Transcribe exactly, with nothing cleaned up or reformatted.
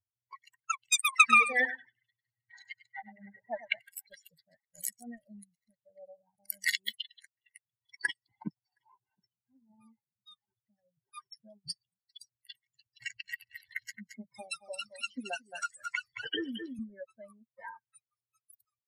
Peter. I'm going to cut it just a bit. I'm going to put a little water in these. She loves that. You're playing with that.